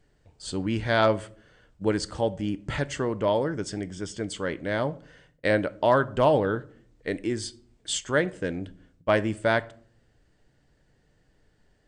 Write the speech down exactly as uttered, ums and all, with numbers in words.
So we have what is called the petrodollar that's in existence right now. And our dollar and is strengthened by the fact